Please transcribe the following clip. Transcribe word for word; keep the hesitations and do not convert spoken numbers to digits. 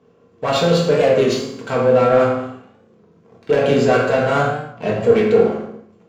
Mushroom spaghetti carbonara, yakizakana, and burrito.